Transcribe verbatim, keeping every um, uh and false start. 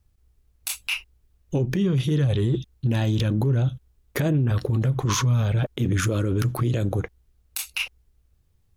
Opiyo Hillary nayiragura kandi nakunda kujwara ebijwaro birikwiragura.